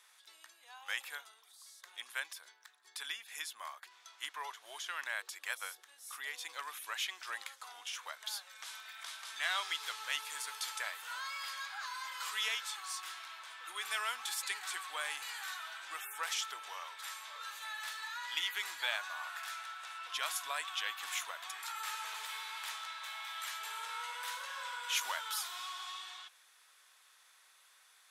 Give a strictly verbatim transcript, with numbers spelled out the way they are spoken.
Maker, inventor. To leave his mark, he brought water and air together, creating a refreshing drink called Schweppes. Now meet the makers of today. Creators, who in their own distinctive way, refresh the world, leaving their mark, just like Jacob Schweppe did. Schweppes.